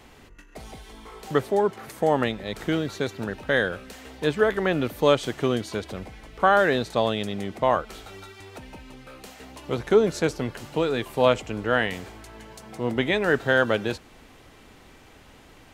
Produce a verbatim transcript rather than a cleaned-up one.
Before performing a cooling system repair, it is recommended to flush the cooling system prior to installing any new parts. With the cooling system completely flushed and drained, we will begin the repair by disconnecting